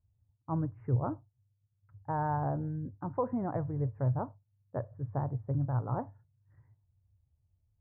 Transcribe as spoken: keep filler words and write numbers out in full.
are mature. Um, unfortunately, not everybody lives forever. That's the saddest thing about life.